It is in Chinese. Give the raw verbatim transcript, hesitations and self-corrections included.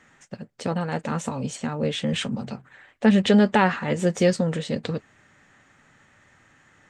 叫他来打扫一下卫生什么的。但是真的带孩子接送这些都